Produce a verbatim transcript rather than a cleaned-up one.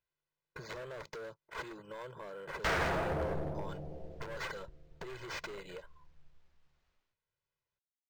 One of the few non-horror films I worked on was The Prehysteria.